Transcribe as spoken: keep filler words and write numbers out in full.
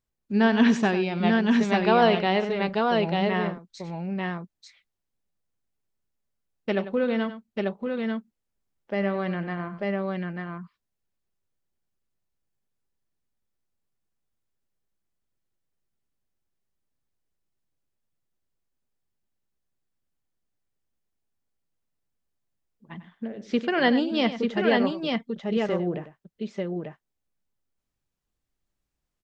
No, no lo sabía, me, no, no se me acaba de caer, se me acaba de caer una, como una... Te lo juro que no, te lo juro que no. Pero bueno, nada, pero bueno, nada. Bueno, si fuera una niña, si fuera una niña, escucharía segura, estoy segura.